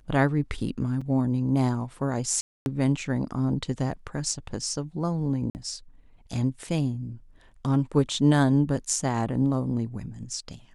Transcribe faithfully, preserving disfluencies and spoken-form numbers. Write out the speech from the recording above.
But I repeat my warning now, for I see you venturing onto that precipice of loneliness and fame on which none but sad and lonely women stand.